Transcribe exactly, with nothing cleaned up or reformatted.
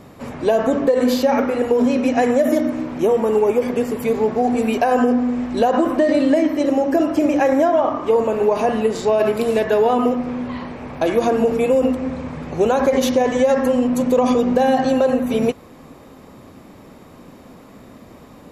لا بد للشعب المغيب أن يثق يوما ويحدث في الربوع وئام لا بد للليث المكمكم أن يرى يوما وهل للظالمين دوام أيها المؤمنون هناك إشكاليات تطرح دائما في